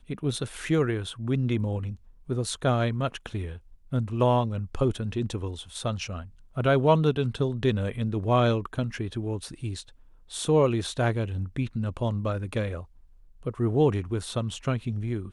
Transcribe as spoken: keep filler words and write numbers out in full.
It was a furious, windy morning, with a sky much clear, and long and potent intervals of sunshine, and I wandered until dinner in the wild country towards the east, sorely staggered and beaten upon by the gale, but rewarded with some striking views.